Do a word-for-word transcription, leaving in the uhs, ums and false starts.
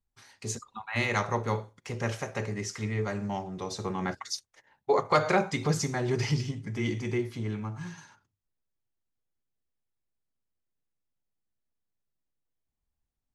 che secondo me era proprio che perfetta, che descriveva il mondo, secondo me. Forse- o a quattro tratti quasi meglio dei, lib- dei, dei- dei film.